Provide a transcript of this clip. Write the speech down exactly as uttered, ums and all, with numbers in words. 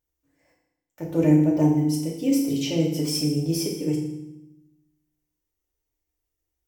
которая по данным статьи встречается в семидесяти восьми